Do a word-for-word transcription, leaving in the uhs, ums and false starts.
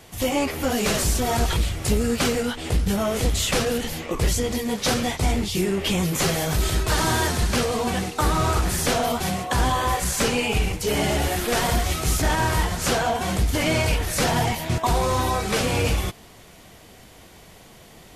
Think for yourself, do you know the truth? Or is it an agenda and you can tell? I'm moving on, so I see different sides of things I only